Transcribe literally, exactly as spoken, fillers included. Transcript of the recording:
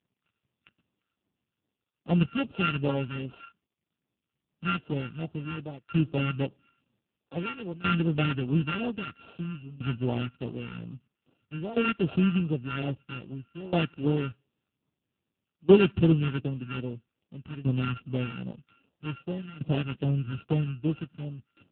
On the flip side of all this, not to, not to read about too far, but I want to remind everybody that we've all got seasons of life that we're in. We've all got the seasons of life that we feel like we're really putting everything together and putting a nice bow on it. We're staying on top of things, we're staying disciplined,